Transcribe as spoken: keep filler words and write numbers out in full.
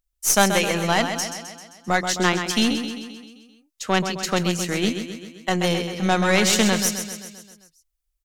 Sunday in Lent, March nineteenth, twenty twenty-three, and the commemoration of